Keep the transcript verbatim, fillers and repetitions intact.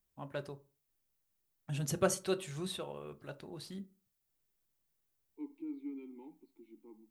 en plateau. Je ne sais pas si toi tu joues sur euh, plateau aussi. Occasionnellement, parce que j'ai pas beaucoup